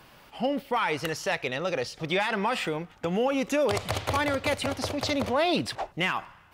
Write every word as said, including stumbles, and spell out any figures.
Home fries in a second, and look at this. But you add a mushroom, the more you do it, the finer it gets. You don't have to switch any blades. Now,